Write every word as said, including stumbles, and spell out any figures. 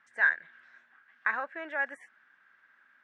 Done. I hope you enjoyed this.